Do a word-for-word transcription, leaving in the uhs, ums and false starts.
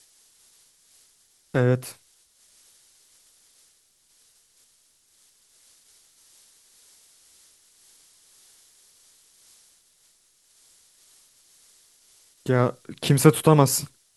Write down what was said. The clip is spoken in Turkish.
Evet. Ya kimse tutamaz.